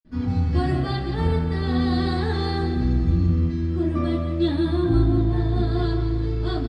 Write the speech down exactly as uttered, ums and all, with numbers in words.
Korban harta, korban nyawa.